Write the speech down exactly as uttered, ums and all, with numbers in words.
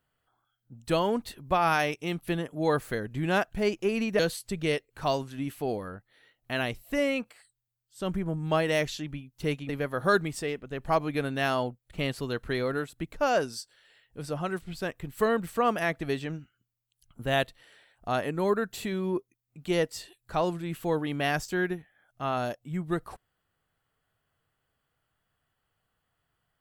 Don't buy Infinite Warfare. Do not pay eighty dollars just to get Call of Duty four. And I think some people might actually be taking, they've ever heard me say it, but they're probably going to now cancel their pre-orders because it was one hundred percent confirmed from Activision that uh, in order to get Call of Duty four remastered, uh, you require